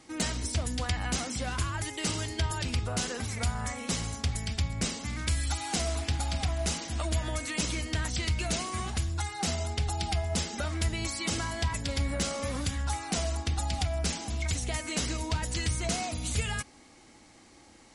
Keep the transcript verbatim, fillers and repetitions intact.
Never somewhere else. Your eyes are doing naughty butterflies. Oh, one more drink and I should go, but maybe she might like me though. Just can't think of what to say. Should I?